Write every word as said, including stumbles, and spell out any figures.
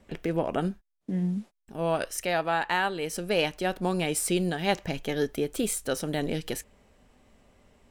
hjälp i vården. Mm. Och ska jag vara ärlig så vet jag att många i synnerhet pekar ut dietister som den yrkes